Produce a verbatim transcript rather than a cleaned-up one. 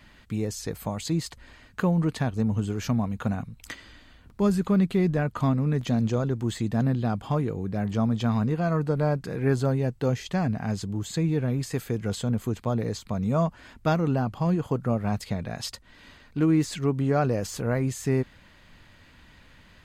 بی اس فارسی است که اون رو تقدیم حضور شما میکنم. بازیکنی که در کانون جنجال بوسیدن لب‌های او در جام جهانی قرار دارد، رضایت داشتن از بوسه رئیس فدراسیون فوتبال اسپانیا بر لب‌های خود را رد کرده است. لوئیس روبیالس، رئیس